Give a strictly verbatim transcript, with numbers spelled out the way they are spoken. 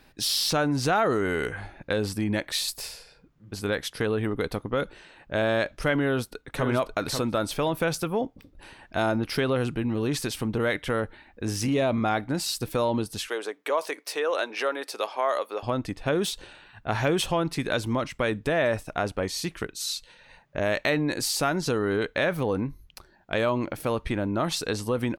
Sanzaru is the next is the next trailer here we're going to talk about. Uh, premieres coming up at the Sundance Film Festival, and the trailer has been released. It's from director Zia Magnus. The film is described as a gothic tale and journey to the heart of the haunted house, a house haunted as much by death as by secrets. Uh, in Sanzaru, Evelyn, a young Filipina nurse, is living